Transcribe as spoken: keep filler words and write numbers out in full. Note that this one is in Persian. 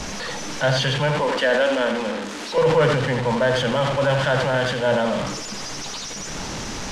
از چشمای پاک کردن معلومه. برو خودتو فیلم کن بچه، من خودم ختم هرچی قدمم.